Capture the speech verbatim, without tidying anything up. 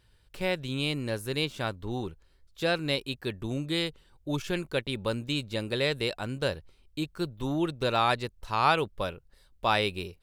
बक्खै दियें नजरें शा दूर, झरने इक डूंह्‌गे उष्णकटिबंधी जंगलै दे अंदर इक दूर-दराज थाह्‌र उप्पर पाए गे।